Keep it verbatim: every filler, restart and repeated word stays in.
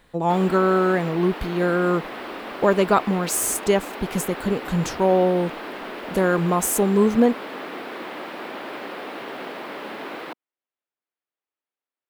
longer and loopier, or they got more stiff because they couldn't control their muscle movement.